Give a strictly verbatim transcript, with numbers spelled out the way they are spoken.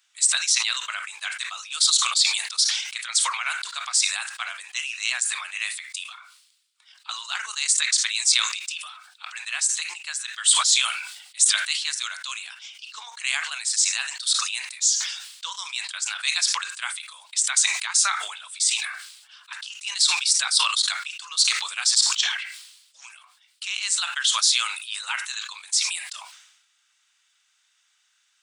Está diseñado para brindarte valiosos conocimientos que transformarán tu capacidad para vender ideas de manera efectiva. A lo largo de esta experiencia auditiva, aprenderás técnicas de persuasión, estrategias de oratoria y cómo crear la necesidad en tus clientes, todo mientras navegas por el tráfico, estás en casa o en la oficina. Aquí tienes un vistazo a los capítulos que podrás escuchar. uno. ¿Qué es la persuasión y el arte del convencimiento?